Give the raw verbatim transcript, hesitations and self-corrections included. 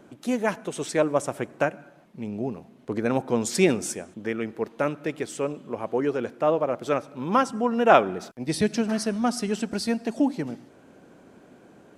¿Y qué gasto social vas a afectar? Ninguno, porque tenemos conciencia de lo importante que son los apoyos del Estado para las personas más vulnerables. En dieciocho meses más, si yo soy presidente, júzgueme.